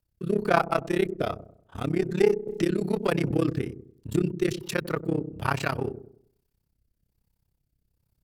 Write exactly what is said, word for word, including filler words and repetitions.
उर्दूका अतिरिक्त हमिदले तेलुगु पनि बोल्थे, जुन त्यस क्षेत्रको भाषा हो।